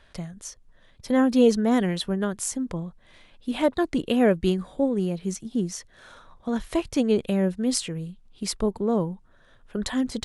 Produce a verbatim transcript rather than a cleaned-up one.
Dance. Thénardier's manners were not simple. He had not the air of being wholly at his ease. While affecting an air of mystery, he spoke low. From time to